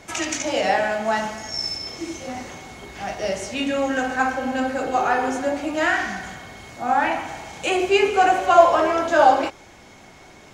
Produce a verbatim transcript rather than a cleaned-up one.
Stood here and went like this. You'd all look up and look at what I was looking at. Alright? If you've got a fault on your dog,